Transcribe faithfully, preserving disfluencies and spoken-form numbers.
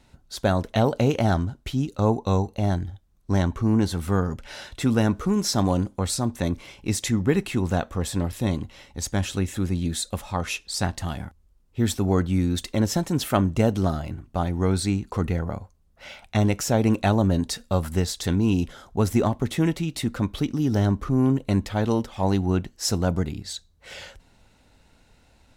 spelled L A M P O O N. Lampoon is a verb. To lampoon someone or something is to ridicule that person or thing, especially through the use of harsh satire. Here's the word used in a sentence from Deadline by Rosie Cordero. An exciting element of this to me was the opportunity to completely lampoon entitled Hollywood celebrities.